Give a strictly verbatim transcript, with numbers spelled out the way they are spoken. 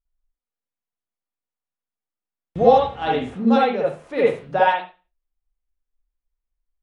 What? I've made a fifth that